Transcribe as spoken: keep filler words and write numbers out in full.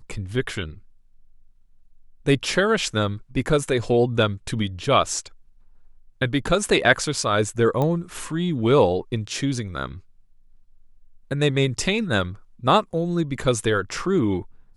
conviction. They cherish them because they hold them to be just, and because they exercise their own free will in choosing them. And they maintain them not only because they are true,